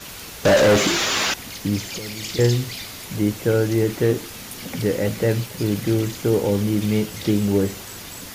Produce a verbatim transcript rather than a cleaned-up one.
But as his condition deteriorated, the attempt to do so only made things worse.